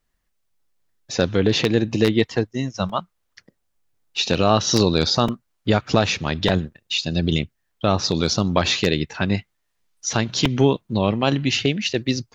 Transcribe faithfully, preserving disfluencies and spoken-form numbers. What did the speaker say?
Mesela böyle şeyleri dile getirdiğin zaman işte rahatsız oluyorsan yaklaşma, gelme. İşte ne bileyim rahatsız oluyorsan başka yere git. Hani sanki bu normal bir şeymiş de biz